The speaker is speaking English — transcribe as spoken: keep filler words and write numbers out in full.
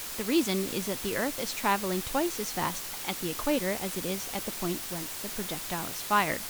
The reason is that the Earth is traveling twice as fast at the equator as it is at the point when the projectile is fired.